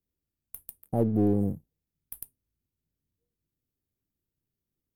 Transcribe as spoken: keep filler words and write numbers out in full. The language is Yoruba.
Agbòòrùn.